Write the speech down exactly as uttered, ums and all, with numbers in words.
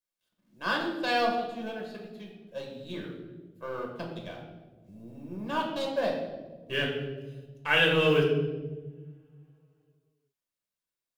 nine thousand two hundred seventy-two dollars a year for a company guy. Not that bad. Yeah. I don't know if